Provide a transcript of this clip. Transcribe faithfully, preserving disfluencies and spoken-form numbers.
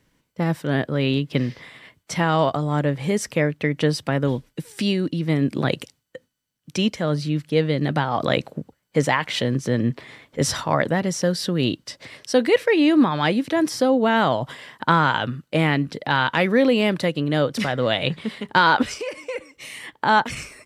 Definitely. You can tell a lot of his character just by the few even like details you've given about like his actions and his heart. That is so sweet. So good for you, Mama. You've done so well. Um, and uh, I really am taking notes, by the way. uh, uh,